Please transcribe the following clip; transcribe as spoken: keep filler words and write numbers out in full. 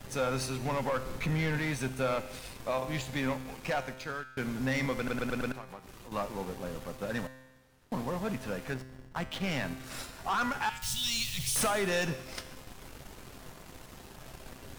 Uh, this is one of our communities that uh, uh, used to be a Catholic church in the name of an... I'll talk about a, lot, a little bit later, but uh, anyway. I want to wear a hoodie today because I can. I'm actually excited